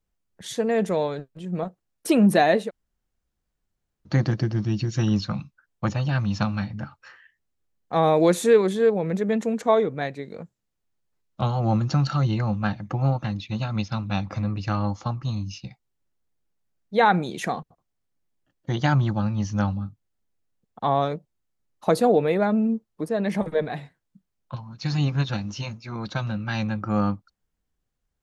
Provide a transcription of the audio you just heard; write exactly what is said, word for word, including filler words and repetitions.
是那种就什么劲仔小。对对对对对，就这一种，我在亚米上买的。啊、我是我是我们这边中超有卖这个。哦，我们中超也有卖，不过我感觉亚米上买可能比较方便一些。亚米上。对，亚米网你知道吗？啊、好像我们一般不在那上面买。哦，就是一个软件，就专门卖那个